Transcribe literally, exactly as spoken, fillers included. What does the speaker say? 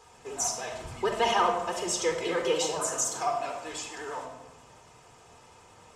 with the help of his drip irrigation system.